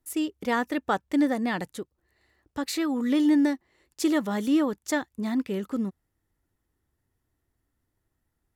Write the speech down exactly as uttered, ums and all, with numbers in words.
Taxi രാത്രി പത്തിന് തന്നെ അടച്ചു, പക്ഷേ ഉള്ളിൽ നിന്ന് ചില വലിയ ഒച്ച ഞാൻ കേൾക്കുന്നു.